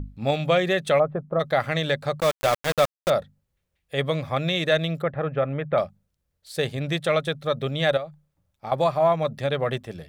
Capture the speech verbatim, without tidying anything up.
ମୁମ୍ବାଇରେ ଚଳଚ୍ଚିତ୍ର କାହାଣୀ ଲେଖକ ଜାଭେଦ୍ ଅଖ୍ତର୍ ଏବଂ ହନି ଇରାନୀଙ୍କ ଠାରୁ ଜନ୍ମିତ ସେ ହିନ୍ଦୀ ଚଳଚ୍ଚିତ୍ର ଦୁନିଆର ଆବହାୱା ମଧ୍ୟରେ ବଢ଼ିଥିଲେ ।